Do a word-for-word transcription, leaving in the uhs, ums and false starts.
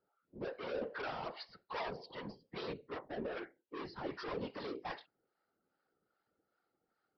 The aircraft's constant speed propeller is hydraulically actuated.